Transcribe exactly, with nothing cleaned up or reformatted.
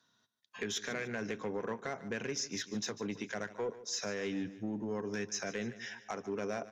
Euskararen aldeko borroka, berriz, hizkuntza politikarako sailburuordetzaren ardura da